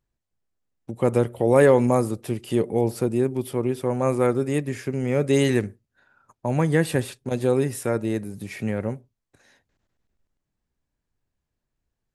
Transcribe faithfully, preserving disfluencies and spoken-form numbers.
Bu kadar kolay olmazdı Türkiye olsa diye bu soruyu sormazlardı diye düşünmüyor değilim. Ama ya şaşırtmacalıysa diye de düşünüyorum.